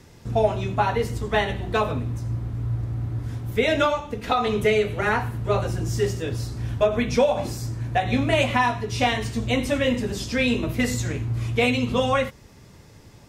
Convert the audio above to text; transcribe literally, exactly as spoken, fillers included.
upon you by this tyrannical government. Fear not the coming day of wrath, brothers and sisters, but rejoice that you may have the chance to enter into the stream of history, gaining glory